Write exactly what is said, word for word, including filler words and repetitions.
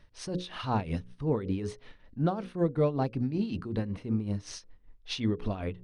Such high authority is not for a girl like me, good Anthemius, she replied.